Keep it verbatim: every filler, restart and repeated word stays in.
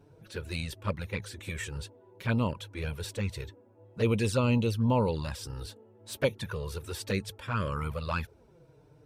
of these public executions cannot be overstated. They were designed as moral lessons, spectacles of the state's power over life.